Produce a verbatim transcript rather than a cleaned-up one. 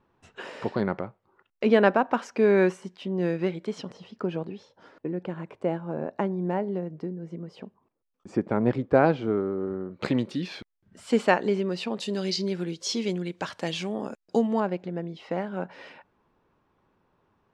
Pourquoi il y en a pas? Il y en a pas parce que c'est une vérité scientifique aujourd'hui, le caractère, heu, animal de nos émotions. C'est un héritage, heu, primitif? C'est ça, les émotions ont une origine évolutive et nous les partageons, heu, au moins avec les mammifères, heu